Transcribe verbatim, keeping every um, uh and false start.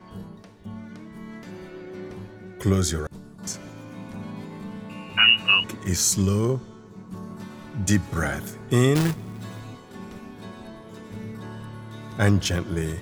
Close your eyes. A slow, deep breath in and gently